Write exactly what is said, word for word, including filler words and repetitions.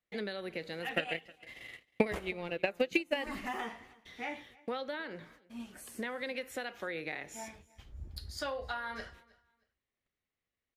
in the middle of the kitchen. That's okay. Perfect. Where do you want it? That's what she said. Okay. Well done. Thanks. Now we're gonna get set up for you guys. Okay. So, um,